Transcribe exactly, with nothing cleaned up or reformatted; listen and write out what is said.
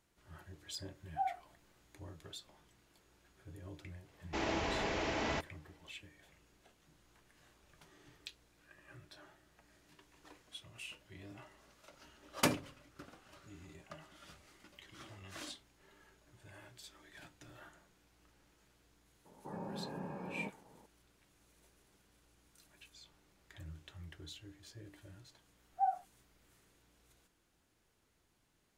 one hundred percent natural, boar bristle, for the ultimate and comfortable shave. And so I'll show you the, the uh, components of that. So we got the boar bristle brush, which is kind of a tongue twister if you say it fast.